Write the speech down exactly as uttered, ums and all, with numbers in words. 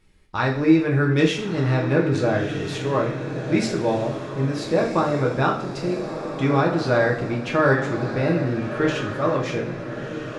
I believe in her mission and have no desire to destroy. Least of all, in the step I am about to take, do I desire to be charged with abandoning the Christian fellowship.